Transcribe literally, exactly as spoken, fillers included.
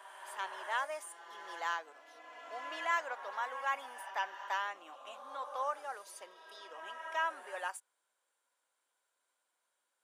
sanidades y milagros. Un milagro toma lugar instantáneo, es notorio a los sentidos. En cambio, las